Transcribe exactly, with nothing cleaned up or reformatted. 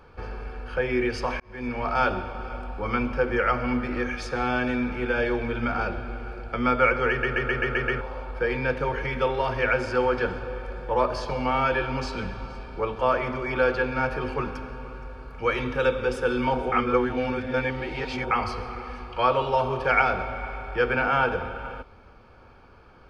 خير صحب وآل ومن تبعهم بإحسان إلى يوم المآل. أما بعد، فإن توحيد الله عز وجل رأس مال المسلم والقائد إلى جنات الخلد، وإن تلبس المرء عملو يكون اثنين عاصر. قال الله تعالى: يا ابن آدم